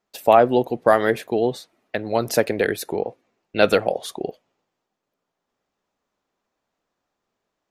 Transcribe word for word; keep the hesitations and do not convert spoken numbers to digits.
has five local primary schools and one secondary school, Netherhall School.